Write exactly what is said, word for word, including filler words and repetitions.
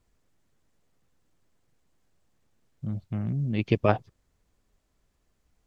Ujú. ¿Y qué pasa?